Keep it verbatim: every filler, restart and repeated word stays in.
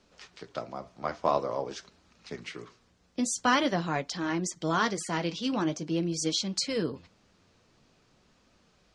My, my father always came true. In spite of the hard times, Blas decided he wanted to be a musician too.